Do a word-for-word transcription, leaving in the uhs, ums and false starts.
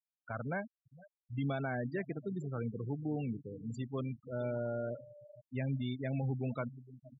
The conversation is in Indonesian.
Karena di mana aja kita tuh bisa saling terhubung gitu. Meskipun uh, yang di yang menghubungkan